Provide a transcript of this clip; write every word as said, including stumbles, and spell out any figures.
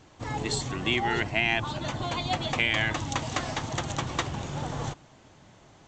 This is the liver, head, hair.